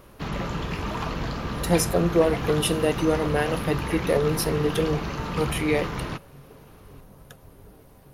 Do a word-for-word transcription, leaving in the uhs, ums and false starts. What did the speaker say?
It has come to our attention that you are a man of etiquette, events, and little notoriety.